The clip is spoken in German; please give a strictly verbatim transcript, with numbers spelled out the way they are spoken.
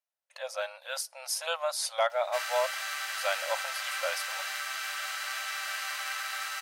er seinen ersten Silver Slugger Award für seine Offensivleistungen.